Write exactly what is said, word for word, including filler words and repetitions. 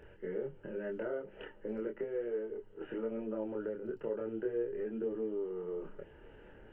ஏன்னா எங்களுக்கு ஸ்ரீலங்கன் கவர்மெண்ட்ல இருந்து தொடர்ந்து எந்த ஒரு